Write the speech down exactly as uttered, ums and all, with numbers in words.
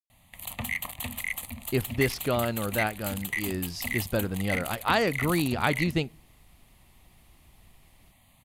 if this gun or that gun is is better than the other. I, I agree. I do think